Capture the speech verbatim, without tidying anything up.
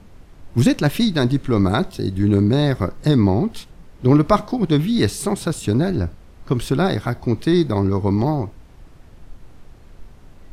Vous êtes la fille d'un diplomate et d'une mère aimante dont le parcours de vie est sensationnel, comme cela est raconté dans le roman